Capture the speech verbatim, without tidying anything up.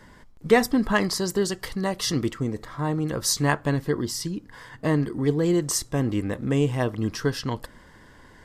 Gaspin Pine says there's a connection between the timing of SNAP benefit receipt and related spending that may have nutritional